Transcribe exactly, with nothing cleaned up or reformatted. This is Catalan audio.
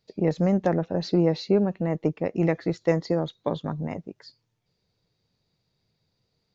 i esmenta la desviació magnètica i l'existència dels pols magnètics.